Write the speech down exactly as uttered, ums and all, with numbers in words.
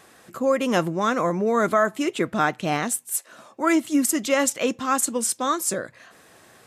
recording of one or more of our future podcasts, or if you suggest a possible sponsor